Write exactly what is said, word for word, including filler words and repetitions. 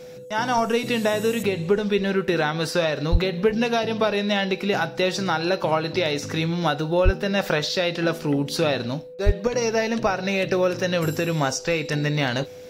ഞാൻ ഓർഡർ ചെയ്തിട്ടുണ്ടായത് ഒരു ഗെറ്റ്ബിഡും പിന്നെ ഒരു ടിറാമിസു ആയിരുന്നു. ഗെറ്റ്ബിഡിന്റെ കാര്യം പറയുന്നതാണെങ്കിൽ അത്യാവശ്യം നല്ല ക്വാളിറ്റി ഐസ്ക്രീമും അതുപോലെ തന്നെ ഫ്രഷ് ആയിട്ടുള്ള ഫ്രൂട്ട്സും ആയിരുന്നു. ഗെറ്റ്ബിഡ് ഏതായാലും പറഞ്ഞു കേട്ട പോലെ തന്നെ ഇവിടുത്തെ ഒരു മസ്റ്റ് ഐറ്റം തന്നെയാണ്.